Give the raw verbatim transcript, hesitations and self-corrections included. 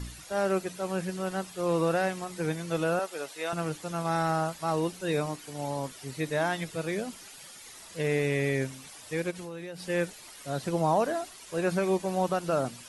Claro que estamos diciendo en alto Doraemon, dependiendo de la edad, pero si es una persona más, más adulta, digamos como diecisiete años para arriba, eh, yo creo que podría ser, así como ahora, podría ser algo como Dandadan,